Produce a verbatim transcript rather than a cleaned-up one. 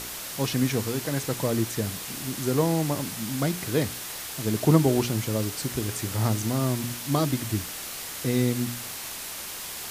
או שמישהו אחר ייכנס לקואליציה. זה לא, מה, מה יקרה? הרי לכולם ברור שהממשלה הזאת סופר יציבה, אז מה, מה הביג דיל?